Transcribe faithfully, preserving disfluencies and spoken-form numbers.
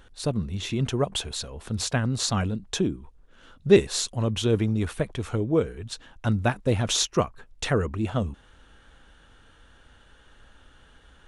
Suddenly she interrupts herself and stands silent too. This on observing the effect of her words, and that they have struck terribly home.